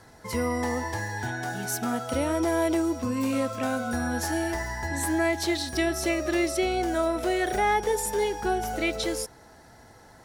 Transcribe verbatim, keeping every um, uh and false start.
Идет, несмотря на любые прогнозы, значит, ждет всех друзей новый радостный год, встреча с